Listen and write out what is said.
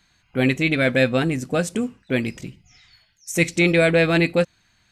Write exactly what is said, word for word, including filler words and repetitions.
twenty-three divided by one is equals to twenty-three. sixteen divided by one equals